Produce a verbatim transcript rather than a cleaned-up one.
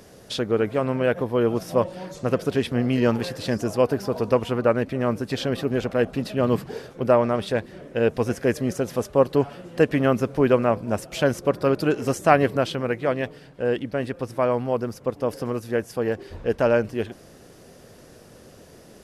Naszego regionu. My jako województwo na to przeznaczyliśmy milion dwieście tysięcy złotych. Są to dobrze wydane pieniądze. Cieszymy się również, że prawie pięć milionów udało nam się pozyskać z Ministerstwa Sportu. Te pieniądze pójdą na, na sprzęt sportowy, który zostanie w naszym regionie i będzie pozwalał młodym sportowcom rozwijać swoje talenty.